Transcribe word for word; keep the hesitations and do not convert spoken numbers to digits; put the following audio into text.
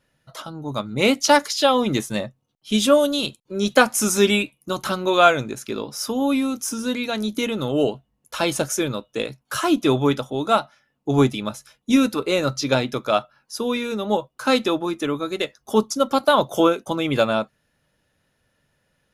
単語がめちゃくちゃ多いんですね。非常に似た綴りの単語があるんですけど、そういう綴りが似てるのを対策するのって書いて覚えた方が覚えています。U と A の違いとか、そういうのも書いて覚えてるおかげで、こっちのパターンはこう、この意味だな。